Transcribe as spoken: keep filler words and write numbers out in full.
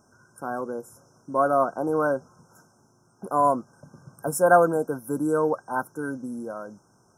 childish. But, uh, anyway, um, I said I would make a video after the, uh,